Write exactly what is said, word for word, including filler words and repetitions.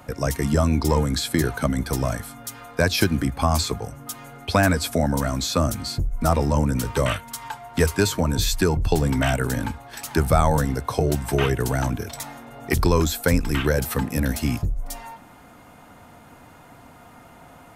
it like a young glowing sphere coming to life. That shouldn't be possible. Planets form around suns, not alone in the dark. Yet this one is still pulling matter in, devouring the cold void around it. It glows faintly red from inner heat,